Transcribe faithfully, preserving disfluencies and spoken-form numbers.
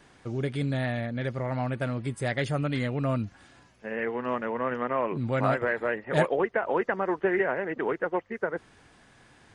Gurekin e, nire programa honetan ukitzea. Kaixo Andoni, egun hon. Egun hon, egun hon, Imanol. Bueno, bai, bai, bai. Er... Oita, oita mar urte dira, eh? Oita zortzita, bez?